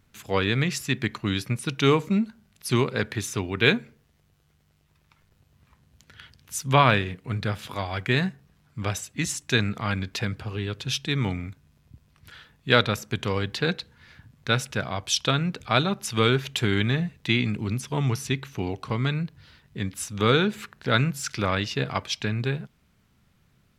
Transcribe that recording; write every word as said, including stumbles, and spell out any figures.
Ich freue mich, Sie begrüßen zu dürfen zur Episode zwei und der Frage, was ist denn eine temperierte Stimmung? Ja, das bedeutet, dass der Abstand aller zwölf Töne, die in unserer Musik vorkommen, in zwölf ganz gleiche Abstände